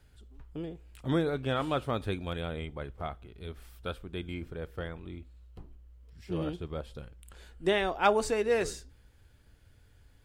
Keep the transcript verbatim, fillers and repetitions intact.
I mean, I mean, again, I'm not trying to take money out of anybody's pocket. If that's what they need for their family, sure, mm-hmm. that's the best thing. Now, I will say this.